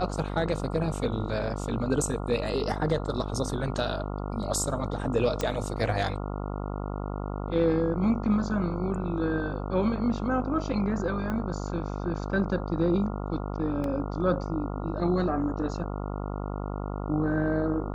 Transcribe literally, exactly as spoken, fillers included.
اكتر حاجه فاكرها في ال- في المدرسه الابتدائيه؟ ايه حاجه اللحظات اللي انت مؤثره معاك لحد دلوقتي يعني وفاكرها يعني؟ آه، ممكن مثلا نقول آه، او م- مش ما يعتبرش انجاز قوي يعني، بس في في ثالثه ابتدائي كنت آه، طلعت الاول على المدرسه. و